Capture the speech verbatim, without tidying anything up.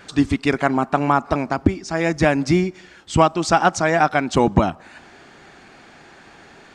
Difikirkan matang-matang, tapi saya janji suatu saat saya akan coba.